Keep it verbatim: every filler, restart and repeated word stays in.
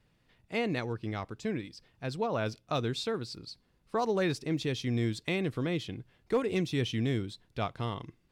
and networking opportunities, as well as other services. For all the latest M T S U news and information, go to M T S U news dot com.